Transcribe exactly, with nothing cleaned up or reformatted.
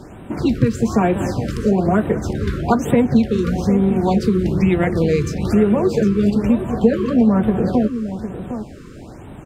Key pesticides in the market are the same people who want to deregulate G M Os and want to keep them in the market as well.